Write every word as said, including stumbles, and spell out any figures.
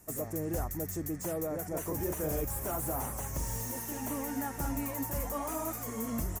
Za ten rap na ciebie działa jak na kobietę ekstaza. Jestem wolna, pamiętaj o tym.